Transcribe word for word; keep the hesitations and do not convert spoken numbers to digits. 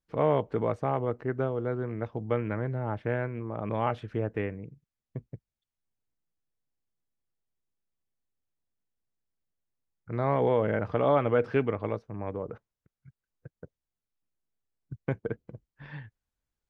اه بتبقى صعبة كده ولازم ناخد بالنا منها عشان ما نقعش فيها تاني. انا اه يعني خلاص، اه انا بقيت خبرة خلاص في الموضوع ده.